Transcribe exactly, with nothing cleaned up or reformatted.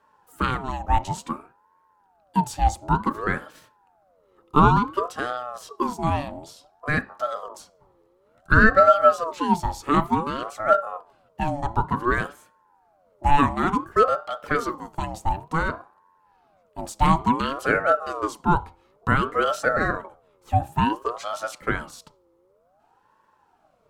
Family Register. It's his book of life. All it contains is names, not deeds. All believers in Jesus have their names written in the book of life. They are not acquitted because of the things they've done. Instead, their names are written in this book by grace alone, through faith in Jesus Christ.